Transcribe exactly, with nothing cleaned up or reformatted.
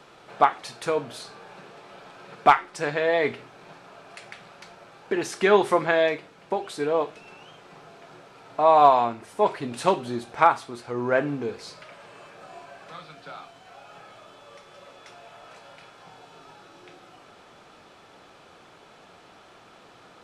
Back to Tubbs. Back to Haig. Bit of skill from Haig. Fucks it up. Oh, and fucking Tubbs' pass was horrendous. Rosenthal.